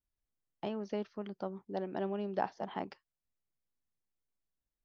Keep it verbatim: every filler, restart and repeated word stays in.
ايوه زي الفل طبعا، ده الالومنيوم ده احسن حاجه.